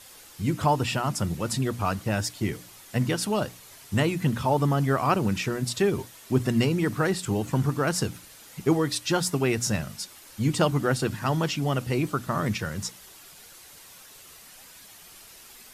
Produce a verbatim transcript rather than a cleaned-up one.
You call the shots on what's in your podcast queue. And guess what? Now you can call them on your auto insurance too with the Name Your Price tool from Progressive. It works just the way it sounds. You tell Progressive how much you want to pay for car insurance,